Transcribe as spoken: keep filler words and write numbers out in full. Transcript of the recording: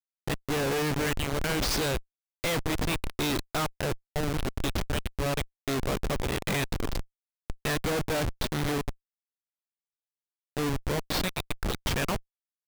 Yeah, they were anywhere said everything is out of all the different like you by coming in answers. And go back to your unboxing channel.